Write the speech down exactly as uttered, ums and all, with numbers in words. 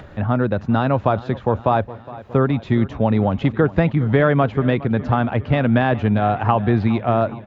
nine hundred, that's nine oh five, six four five, three two two one. Chief Gert, thank you very much for making the time. I can't imagine uh, how busy uh,